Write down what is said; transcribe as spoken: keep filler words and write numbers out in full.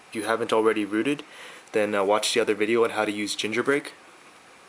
If you haven't already rooted, then uh, watch the other video on how to use Gingerbreak.